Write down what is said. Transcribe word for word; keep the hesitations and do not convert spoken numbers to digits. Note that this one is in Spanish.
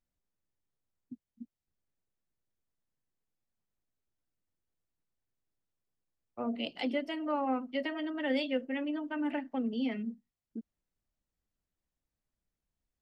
Ok, ah, yo tengo, yo tengo el número de ellos, pero a mí nunca me respondían.